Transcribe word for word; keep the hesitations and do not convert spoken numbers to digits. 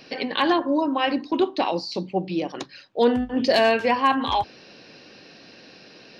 in aller Ruhe mal die Produkte auszuprobieren. Und äh, wir haben auch